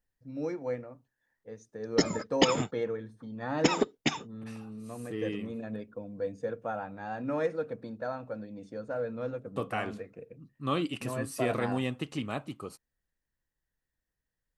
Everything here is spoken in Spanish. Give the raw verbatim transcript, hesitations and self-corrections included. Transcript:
muy bueno este, durante todo, pero el final mmm, no me sí. termina de convencer para nada. No es lo que pintaban cuando inició, ¿sabes? No es lo que pintaban Total. de que... No, y, y que no es un cierre muy anticlimático.